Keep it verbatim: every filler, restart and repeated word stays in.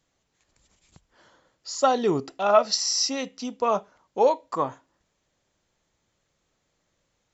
салют а все типа okko